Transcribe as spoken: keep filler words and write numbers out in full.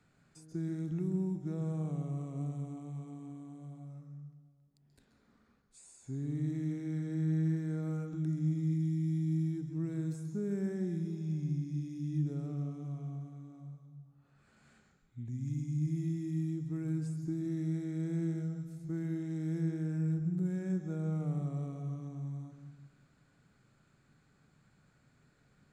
este lugar sean libres de ira, libres de enfermedad.